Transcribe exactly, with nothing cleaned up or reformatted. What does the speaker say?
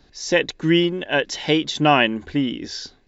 Set green at H nine, please.